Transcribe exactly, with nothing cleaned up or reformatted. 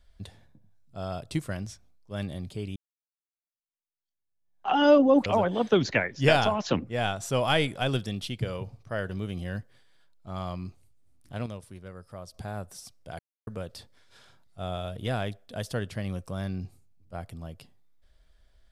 uh, two friends, Glenn and Katie. Oh, okay. Oh, I love those guys. Yeah. That's awesome. Yeah. So I, I lived in Chico prior to moving here. Um, I don't know if we've ever crossed paths back there, but uh, yeah, I, I started training with Glenn back in like